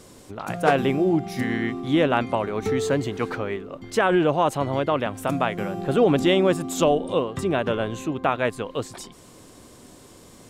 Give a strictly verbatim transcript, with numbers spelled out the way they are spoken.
来，在林务局一叶兰保留区申请就可以了。假日的话，常常会到两三百个人。可是我们今天因为是周二，进来的人数大概只有二十几。